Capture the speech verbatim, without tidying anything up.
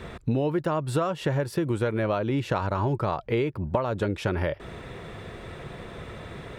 مووٹاپزھا شہر سے گزرنے والی شاہراہوں کا ایک بڑا جنکشن ہے۔